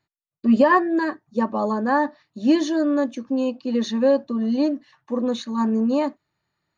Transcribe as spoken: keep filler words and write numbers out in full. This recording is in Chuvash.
Туяннӑ, япалана йышӑ ӑннӑ чухне килӗшӗве туллин пурнӑҫланине.